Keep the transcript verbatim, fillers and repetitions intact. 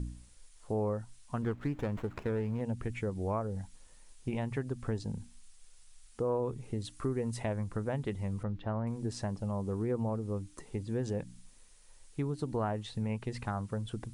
For, under pretense of carrying in a pitcher of water, he entered the prison, though his prudence having prevented him from telling the sentinel the real motive of his visit, he was obliged to make his conference with the